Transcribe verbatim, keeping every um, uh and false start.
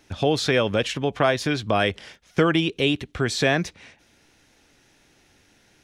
wholesale vegetable prices by thirty-eight percent.